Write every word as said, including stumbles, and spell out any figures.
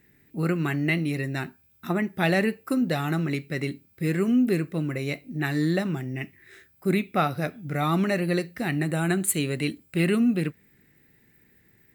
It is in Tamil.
ஒரு மன்னன் இருந்தான். அவன் பலருக்கும் தானம் அளிப்பதில் பெரும் விருப்பமுடைய நல்ல மன்னன். குறிப்பாக பிராமணர்களுக்கு அன்னதானம் செய்வதில் பெரும் விருப்பம்